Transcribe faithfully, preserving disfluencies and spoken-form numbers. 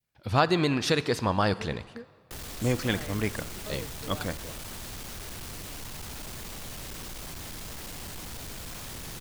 فهذه من شركة اسمها مايو كلينيك. مايو كلينيك في أمريكا. أيوة. أوكي.